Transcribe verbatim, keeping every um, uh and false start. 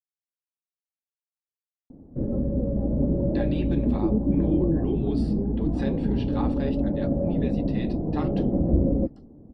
Daneben war Uno Lomus Dozent für Strafrecht an der Universität Tartu.